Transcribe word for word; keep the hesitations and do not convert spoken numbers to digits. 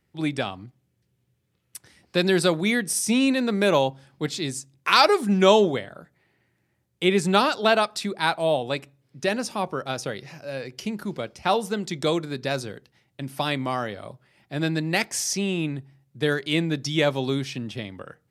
dumb. Then there's a weird scene in the middle, which is out of nowhere. It is not led up to at all. Like Dennis Hopper, uh, sorry, uh, King Koopa tells them to go to the desert and find Mario. And then the next scene, they're in the de-evolution chamber.